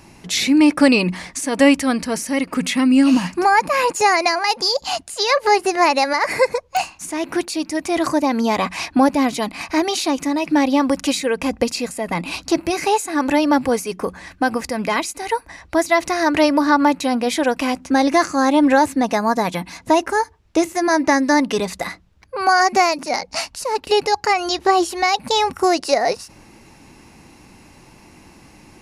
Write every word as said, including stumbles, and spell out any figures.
چی میکنین؟ صدایتان تا سر کوچه می آمد. مادر جان آمدی؟ چی آوردی برای من؟ سعی کن چطور رو خودم میاره. مادر جان همین شیطانک مریم بود که شروع کرد به چیغ زدن که بخیز همراه من بازی کو. من گفتم درس دارم، باز رفته همراه محمد جنگ شروع کرد. ملکه خواهرم راست میگه مادر جان. سعی کن دستم هم دندان گرفته. مادر جان چاکلت و قندی پشمکیم کجاست؟